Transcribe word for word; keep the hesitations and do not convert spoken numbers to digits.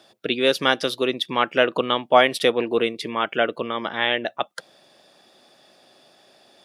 previous matches గురించి మాట్లాడుకున్నాం, points table గురించి మాట్లాడుకున్నాం అండ్ అప్